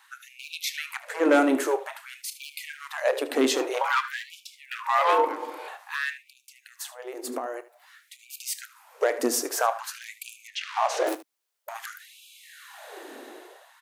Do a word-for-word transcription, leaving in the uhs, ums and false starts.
link a peer learning group between ski commuter education in Ireland, and I think it's really inspiring to have these kind of practice examples like in Japan.